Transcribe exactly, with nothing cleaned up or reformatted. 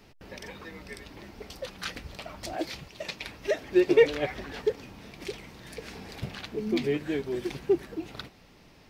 उसको भेज दे